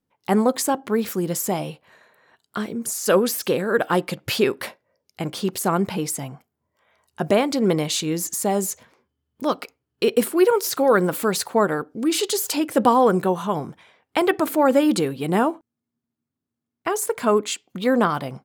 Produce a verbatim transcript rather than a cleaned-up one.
and looks up briefly to say, "I'm so scared I could puke," and keeps on pacing. Abandonment Issues says, "Look, if we don't score in the first quarter, we should just take the ball and go home. End it before they do, you know?" As the coach, you're nodding.